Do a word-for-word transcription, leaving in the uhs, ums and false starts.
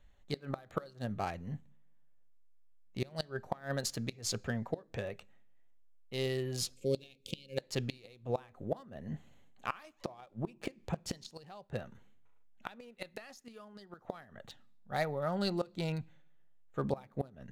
given by President Biden. The only requirements to be a Supreme Court pick is for that candidate to be a black woman. I thought we could potentially help him. I mean, if that's the only requirement, right? We're only looking for black women.